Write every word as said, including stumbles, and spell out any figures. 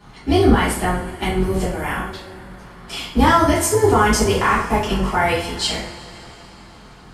minimize them, and move them around. Now let's move on to the ACPAC inquiry feature.